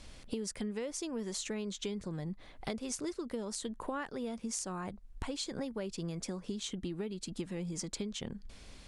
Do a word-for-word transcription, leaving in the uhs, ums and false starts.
He was conversing with a strange gentleman, and his little girl stood quietly at his side, patiently waiting until he should be ready to give her his attention.